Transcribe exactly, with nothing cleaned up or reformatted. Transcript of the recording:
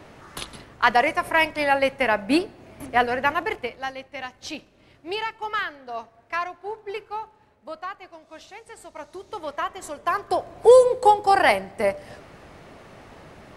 Ad Aretha Franklin la lettera B e a Loredana Bertè la lettera C. Mi raccomando, caro pubblico, votate con coscienza e soprattutto votate soltanto un concorrente.